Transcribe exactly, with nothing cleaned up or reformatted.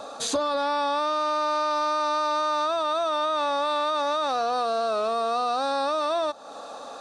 الصلاة